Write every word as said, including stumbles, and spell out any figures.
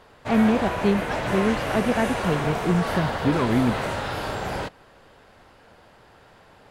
er netop det, Troels og de radikale ønsker. Det er jo egentlig